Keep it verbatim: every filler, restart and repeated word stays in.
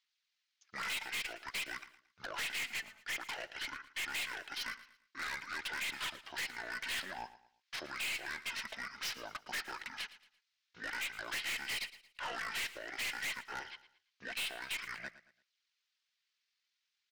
Research topics like narcissism, psychopathy, sociopathy, and antisocial personality disorder from a scientifically informed perspective. What is a narcissist? How do you spot a sociopath? What signs can you look